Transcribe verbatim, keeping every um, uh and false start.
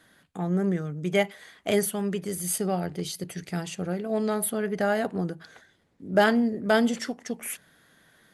Anlamıyorum. Bir de en son bir dizisi vardı işte Türkan Şoray'la. Ondan sonra bir daha yapmadı. Ben bence çok çok